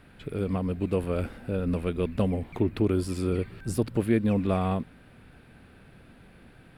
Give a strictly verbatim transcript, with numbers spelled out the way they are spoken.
Mamy budowę nowego domu kultury z, z odpowiednią dla